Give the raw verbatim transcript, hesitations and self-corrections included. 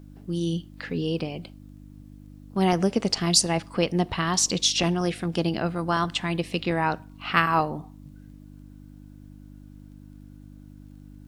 we created. When I look at the times that I've quit in the past, it's generally from getting overwhelmed trying to figure out how.